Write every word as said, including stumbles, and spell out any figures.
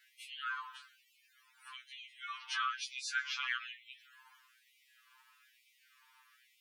Charge this actually